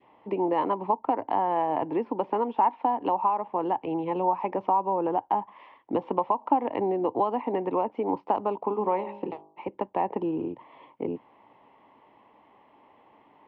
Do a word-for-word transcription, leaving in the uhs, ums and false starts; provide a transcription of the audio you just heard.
ده أنا بافكّر آآ أدرسه، بس أنا مش عارفة لو هاعرف والّا لأ، يعني هل هو حاجة صعبة والّا لأ؟ بس بافكّر إن د واضح إن دلوقتي المستقبل كُلّه رايح في الحتّة بتاعة ال ال